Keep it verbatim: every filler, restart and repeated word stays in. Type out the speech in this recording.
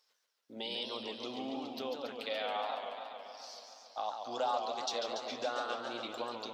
meno deluso perché ha, ha appurato che c'erano più danni di quanto